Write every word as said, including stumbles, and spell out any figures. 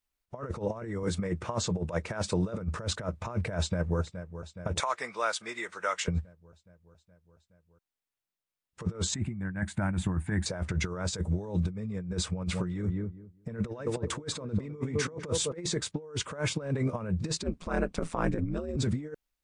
Article audio is made possible by Cast eleven Prescott Podcast Network, a Talking Glass media production. For those seeking their next dinosaur fix after Jurassic World Dominion, this one's for you. In a delightful twist on the B-movie trope of space explorers crash landing on a distant planet to find it millions of years